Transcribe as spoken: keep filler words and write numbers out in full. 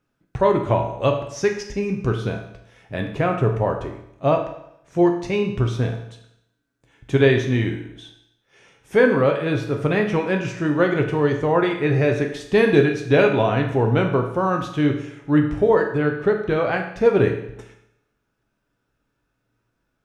Protocol up sixteen percent and Counterparty up fourteen percent. Today's news. FINRA is the Financial Industry Regulatory Authority. It has extended its deadline for member firms to report their crypto activity.